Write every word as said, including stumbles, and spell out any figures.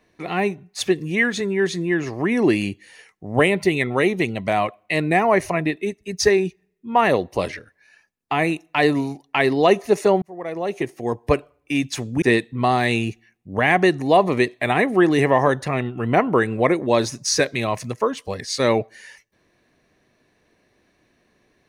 I spent years and years and years really ranting and raving about, and now I find it, it it's a mild pleasure. I I I like the film for what I like it for, but it's weird that my rabid love of it, and I really have a hard time remembering what it was that set me off in the first place. So